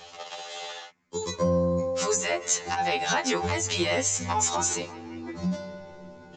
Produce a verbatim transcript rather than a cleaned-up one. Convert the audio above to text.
Vous êtes avec Radio S B S en français.